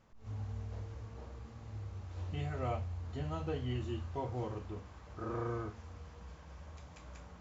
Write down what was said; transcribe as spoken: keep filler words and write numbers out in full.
игра где надо ездить по городу. Р